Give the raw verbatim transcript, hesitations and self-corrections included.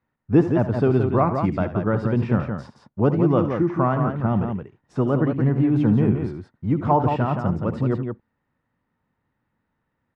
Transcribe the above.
This episode is brought to you by Progressive Insurance. Whether you love true crime or comedy, celebrity interviews or news, you call the shots on what's in your